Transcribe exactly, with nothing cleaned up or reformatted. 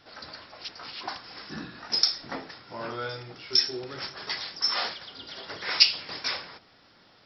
Har du en tjugotvå?